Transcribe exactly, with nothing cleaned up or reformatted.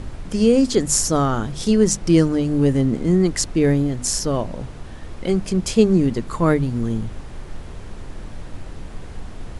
The agent saw he was dealing with an inexperienced soul and continued accordingly.